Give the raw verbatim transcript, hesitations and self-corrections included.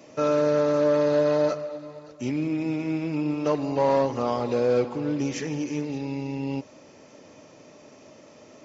إن الله على كل شيء